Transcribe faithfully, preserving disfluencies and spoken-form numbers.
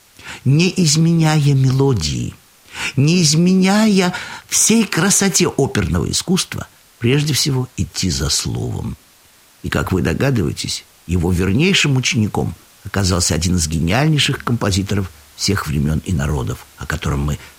не изменяя мелодии, не изменяя всей красоте оперного искусства, прежде всего идти за словом. И, как вы догадываетесь, его вернейшим учеником оказался один из гениальнейших композиторов всех времен и народов, о котором мы